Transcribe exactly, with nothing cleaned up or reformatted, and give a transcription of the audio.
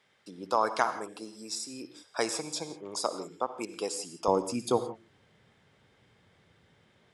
時代革命嘅意思係聲稱五十年不變嘅時代之中